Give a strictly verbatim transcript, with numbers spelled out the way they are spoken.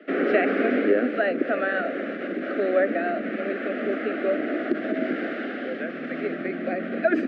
Jackson. Yeah. Just like come out, cool workout, meet some cool people. To get big biceps.